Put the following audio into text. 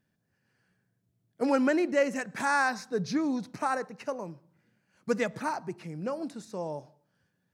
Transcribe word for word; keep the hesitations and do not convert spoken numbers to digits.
And when many days had passed, the Jews plotted to kill him. But their plot became known to Saul.